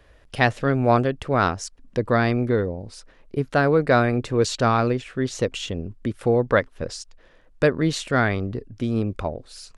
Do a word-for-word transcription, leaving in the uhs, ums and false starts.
Catherine wanted to ask the Graham girls if they were going to a stylish reception before breakfast, but restrained the impulse.